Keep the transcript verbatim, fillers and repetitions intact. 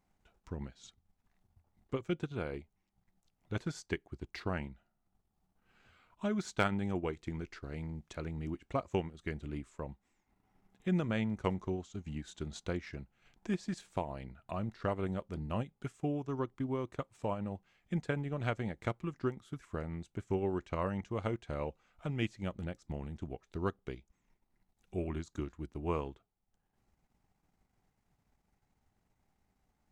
promise. But for today, let us stick with the train. I was standing awaiting the train telling me which platform it was going to leave from. In the main concourse of Euston Station. This is fine. I'm travelling up the night before the Rugby World Cup final, intending on having a couple of drinks with friends before retiring to a hotel and meeting up the next morning to watch the rugby. All is good with the world.